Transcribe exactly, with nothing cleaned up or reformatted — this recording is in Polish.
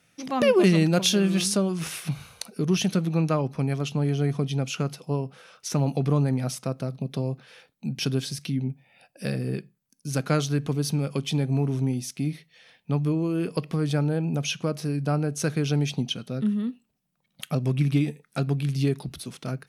Były, znaczy wiesz co, w, różnie to wyglądało, ponieważ no, jeżeli chodzi na przykład o samą obronę miasta, tak, no to przede wszystkim e, za każdy powiedzmy odcinek murów miejskich no, były odpowiedzialne na przykład dane cechy rzemieślnicze, tak? Mhm. Albo, gildie, albo gildie kupców, tak?